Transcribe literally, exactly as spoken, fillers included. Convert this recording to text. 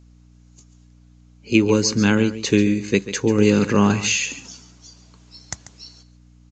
He was married to Victoria Reich.